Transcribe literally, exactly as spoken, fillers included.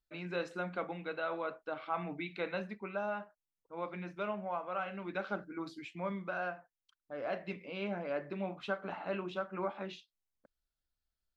مين زي اسلام كابونجا دوت حمو بيكا، الناس دي كلها هو بالنسبه لهم هو عباره عن انه بيدخل فلوس، مش مهم بقى هيقدم ايه، هيقدمه بشكل حلو شكل وحش.